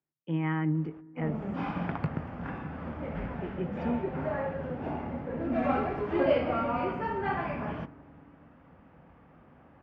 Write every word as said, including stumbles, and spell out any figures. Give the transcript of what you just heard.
And as it, it's so